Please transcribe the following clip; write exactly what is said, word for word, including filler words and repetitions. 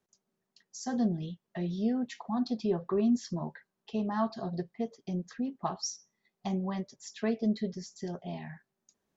Suddenly, a huge quantity of green smoke came out of the pit in three puffs and went straight into the still air.